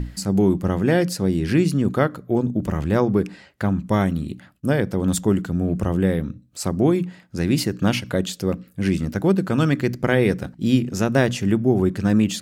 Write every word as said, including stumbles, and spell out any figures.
собой управлять, своей жизнью, как он управлял бы компанией. Да, от того, насколько мы управляем собой, зависит наше качество жизни. Так вот, экономика – это про это. И задача любого экономического